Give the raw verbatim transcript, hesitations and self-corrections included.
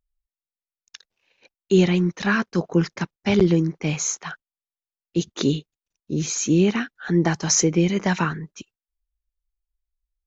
Era entrato col cappello in testa e che gli si era andato a sedere davanti.